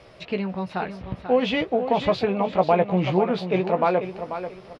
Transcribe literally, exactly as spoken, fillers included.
adquirir um consórcio? Hoje o consórcio ele não trabalha com juros, ele trabalha